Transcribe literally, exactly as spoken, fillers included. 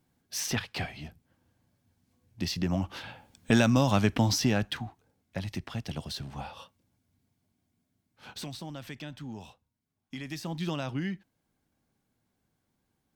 cercueil. Décidément, la mort avait pensé à tout. Elle était prête à le recevoir. Son sang n'a fait qu'un tour. Il est descendu dans la rue